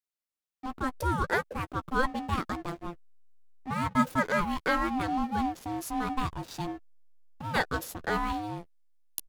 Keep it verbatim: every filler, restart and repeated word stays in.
Mokoto akra kɔkɔɔ bi da ɔda hɔ. Na abasa are ara na mobɔ ne sunsuma da ɛhyɛm. Na ɔso ara yie.